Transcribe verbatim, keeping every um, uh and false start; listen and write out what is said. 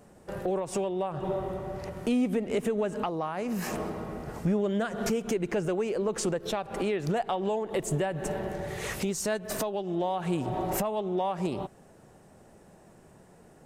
O Rasulullah, even if it was alive, we will not take it because the way it looks with the chopped ears, let alone it's dead. He said, فَوَاللَّهِ فَوَاللَّهِ